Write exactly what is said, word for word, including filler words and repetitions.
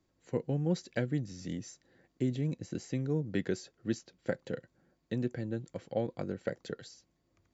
For almost every disease, ageing is the single biggest risk factor, independent of all other factors.